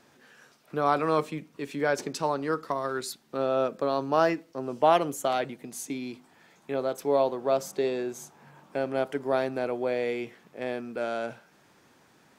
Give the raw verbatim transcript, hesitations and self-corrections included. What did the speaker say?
No, I don't know if you if you guys can tell on your cars, uh, but on my on the bottom side you can see, you know, that's where all the rust is. And I'm gonna have to grind that away and uh,